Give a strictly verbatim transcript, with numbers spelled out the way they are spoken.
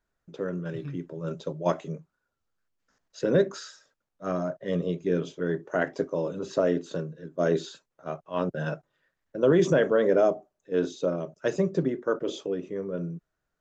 turn many mm-hmm. people into walking cynics, uh, and he gives very practical insights and advice uh, on that. And the reason I bring it up is uh, I think to be purposefully human,